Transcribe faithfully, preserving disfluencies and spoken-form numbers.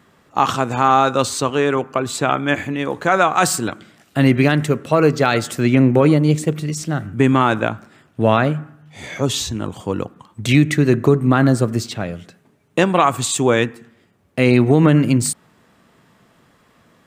أخذ هذا الصغير وقال سامحني وكذا أسلم. And he began to apologize to the young boy and he accepted Islam. بماذا؟ Why? حسن الخلق. Due to the good manners of this child. امرأة في السويد. A woman in